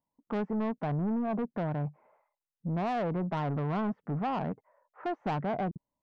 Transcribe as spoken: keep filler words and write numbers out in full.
Cosimo Panini Editore. Narrated by Laurence Bouvard for Saga Egg.